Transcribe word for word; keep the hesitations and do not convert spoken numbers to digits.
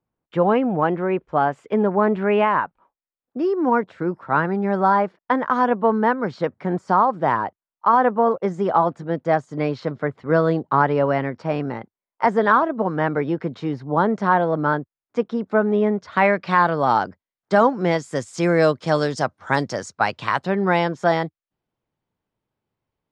Join Wondery Plus in the Wondery app. Need more true crime in your life? An Audible membership can solve that. Audible is the ultimate destination for thrilling audio entertainment. As an Audible member, you can choose one title a month to keep from the entire catalog. Don't miss The Serial Killer's Apprentice by Katherine Ramsland